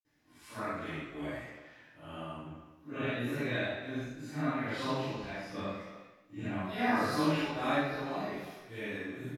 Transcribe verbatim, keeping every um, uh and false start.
front gate way. Um, right, it's like a, it's, it's kind of like a social textbook, you know, yeah. or a social guide to life. It,